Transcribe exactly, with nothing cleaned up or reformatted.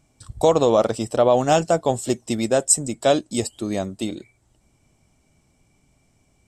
Córdoba registraba una alta conflictividad sindical y estudiantil.